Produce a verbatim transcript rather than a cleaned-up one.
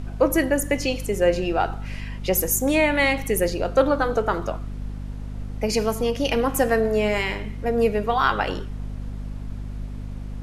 Pocit bezpečí chci zažívat, že se smějeme, chci zažívat tohle, tamto, tamto. Takže vlastně jaký emoce ve mně, ve mně vyvolávají.